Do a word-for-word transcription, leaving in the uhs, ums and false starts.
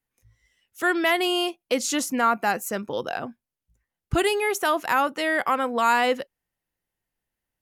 For many, it's just not that simple, though. Putting yourself out there on a live